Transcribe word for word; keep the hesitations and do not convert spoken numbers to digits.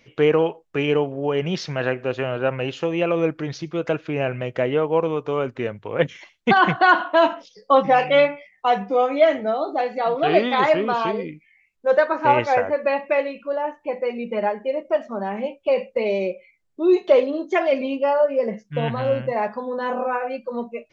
Pero, pero buenísima esa actuación. O sea, me hizo odiar lo del principio hasta el final. Me cayó gordo todo el tiempo, ¿eh? O sea que actuó bien, ¿no? O sea, si a uno le Sí, cae sí, mal, sí. ¿no te ha pasado que a veces Exacto. ves películas que te literal tienes personajes que te, uy, te hinchan el hígado y el estómago y te Ujú. da como una rabia y como que